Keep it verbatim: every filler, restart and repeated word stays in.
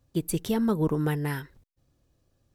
Gĩtĩ kĩa magũrũ mana.